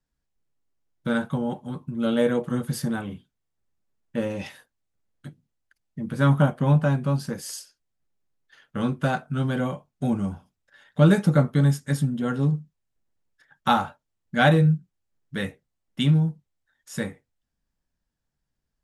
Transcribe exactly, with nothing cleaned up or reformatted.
Suenas como un lolero profesional. Eh, Empecemos con las preguntas entonces. Pregunta número uno. ¿Cuál de estos campeones es un Yordle? A. Garen. B. Timo. C.